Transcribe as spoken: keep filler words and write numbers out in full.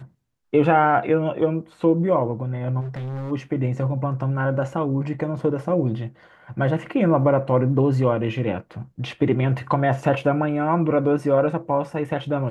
Eu já, eu, não- eu sou biólogo, né? Eu não tenho experiência com plantão na área da saúde, que eu não sou da saúde. Mas já fiquei no laboratório doze horas direto. De experimento que começa às sete da manhã, dura doze horas, eu posso sair sete da noite.